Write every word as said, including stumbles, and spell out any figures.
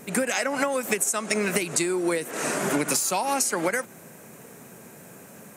Good. I don't know if it's something that they do with with the sauce or whatever.